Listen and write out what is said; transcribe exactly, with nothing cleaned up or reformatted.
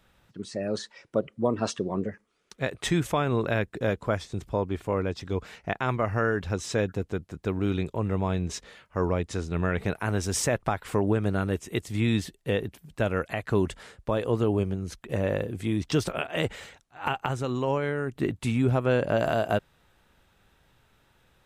themselves, but one has to wonder. Uh, two final uh, uh, questions, Paul, before I let you go. Uh, Amber Heard has said that the, that the ruling undermines her rights as an American and is a setback for women, and its its views uh, that are echoed by other women's uh, views. Just uh, uh, as a lawyer, do you have a, a, a